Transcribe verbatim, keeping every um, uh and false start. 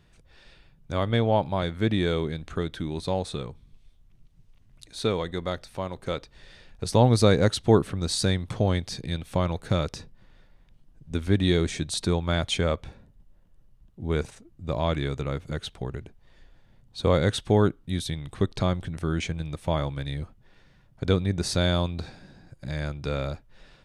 Now I may want my video in Pro Tools also. So I go back to Final Cut. As long as I export from the same point in Final Cut, the video should still match up with the audio that I've exported. So I export using QuickTime Conversion in the File menu. I don't need the sound, and uh,